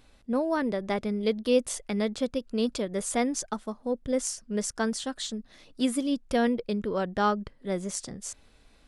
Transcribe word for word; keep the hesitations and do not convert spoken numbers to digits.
No wonder that in Lydgate's energetic nature the sense of a hopeless misconstruction easily turned into a dogged resistance.